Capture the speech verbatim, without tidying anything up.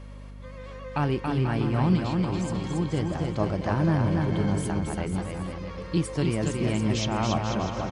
Ali ima i oni koji se trude da toga dana ne budu na sam sedmice. Istorija zbijanja šala